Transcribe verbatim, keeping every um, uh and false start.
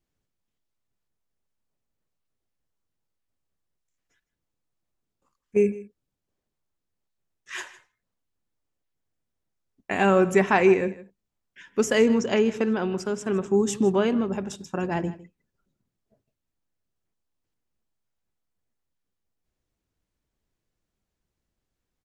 اوكي. اه دي حقيقة. بص، اي مس... اي فيلم او مسلسل ما فيهوش موبايل ما بحبش اتفرج عليه.